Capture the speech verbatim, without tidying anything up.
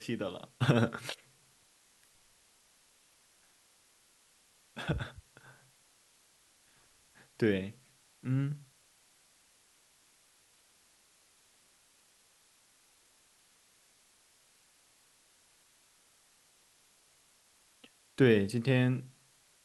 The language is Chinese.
记得了。对，嗯，对，今天